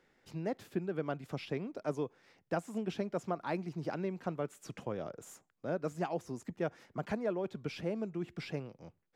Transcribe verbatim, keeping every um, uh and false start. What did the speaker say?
ich nett finde, wenn man die verschenkt. Also das ist ein Geschenk, das man eigentlich nicht annehmen kann, weil es zu teuer ist. Ne? Das ist ja auch so. Es gibt ja, man kann ja Leute beschämen durch Beschenken.